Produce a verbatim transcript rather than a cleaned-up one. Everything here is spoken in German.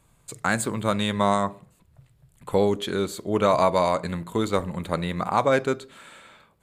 Einzelunternehmer, Coach ist oder aber in einem größeren Unternehmen arbeitet,